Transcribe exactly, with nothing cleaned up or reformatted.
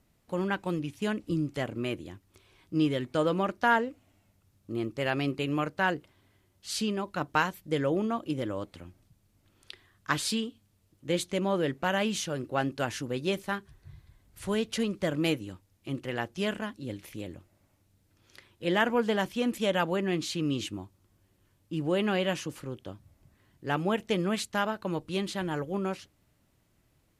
con una condición intermedia, ni del todo mortal, ni enteramente inmortal, sino capaz de lo uno y de lo otro. Así, de este modo, el paraíso, en cuanto a su belleza, fue hecho intermedio entre la tierra y el cielo. El árbol de la ciencia era bueno en sí mismo, y bueno era su fruto. La muerte no estaba, como piensan algunos,